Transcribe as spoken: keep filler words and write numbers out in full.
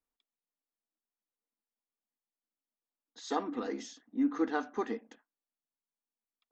Some place you could have put it.